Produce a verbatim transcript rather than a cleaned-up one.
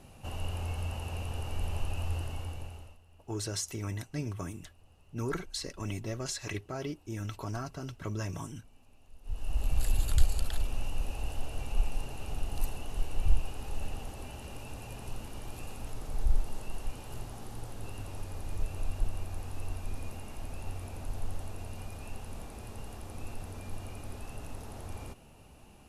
Uzas tiujn lingvojn nur se oni devas ripari iun konatan problemon.